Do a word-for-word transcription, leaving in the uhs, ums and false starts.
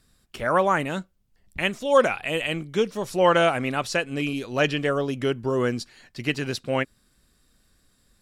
Carolina, and Florida. And, and good for Florida. I mean, upsetting the legendarily good Bruins to get to this point.